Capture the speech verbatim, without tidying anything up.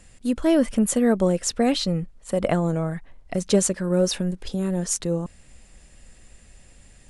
"You play with considerable expression," said Eleanor, as Jessica rose from the piano stool.